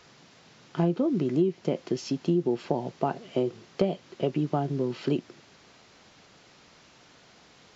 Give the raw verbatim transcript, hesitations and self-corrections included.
I don't believe that the city will fall apart and that everyone will flip